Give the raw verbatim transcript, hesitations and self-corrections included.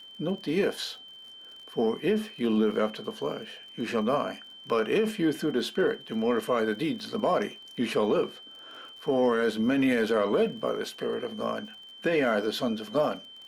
Note the ifs. For if you live after the flesh, you shall die. But if you through the Spirit do mortify the deeds of the body, you shall live. For as many as are led by the Spirit of God, they are the sons of God.